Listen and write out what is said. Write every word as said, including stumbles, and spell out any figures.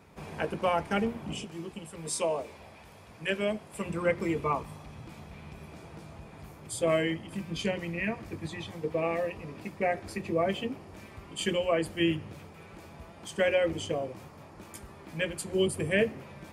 At the bar cutting, you should be looking from the side, never from directly above. So if you can show me now the position of the bar in a kickback situation, it should always be straight over the shoulder, never towards the head,